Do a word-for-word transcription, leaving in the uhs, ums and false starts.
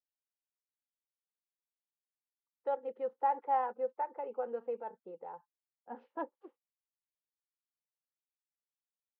Torni più stanca, più stanca di quando sei partita.